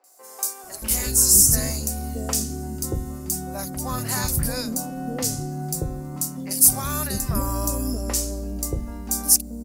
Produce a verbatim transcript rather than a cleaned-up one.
and can't sustain like one half could. It's wanting more.